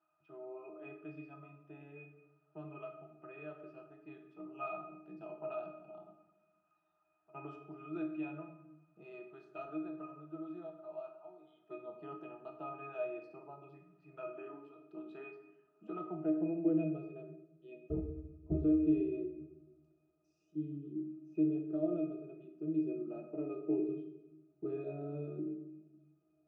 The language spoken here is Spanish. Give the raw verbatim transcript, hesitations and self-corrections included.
Yo eh, precisamente cuando la compré, a pesar de que solo la, la pensaba para, para, para los cursos de piano, eh, pues tarde o temprano yo los iba a acabar, ¿no? Y pues no quiero tener una tablet ahí estorbando sin, sin darle uso. Entonces yo la compré con un buen almacenamiento, cosa que si se me acaba el almacenamiento en mi celular para las fotos, pueda